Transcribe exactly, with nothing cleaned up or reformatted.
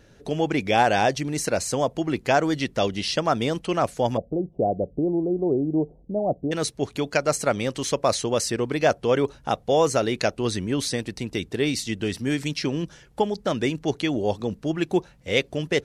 como obrigar a administração a publicar o edital de chamamento na forma pleiteada pelo leiloeiro, não apenas porque o cadastramento só passou a ser obrigatório após a Lei quatorze mil cento e trinta e três de dois mil e vinte e um, como também porque o órgão público é competente